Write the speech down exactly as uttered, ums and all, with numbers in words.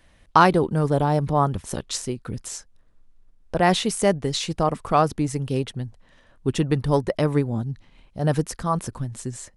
I don't know that I am fond of such secrets." But as she said this, she thought of Crosby's engagement, which had been told to everyone, and of its consequences.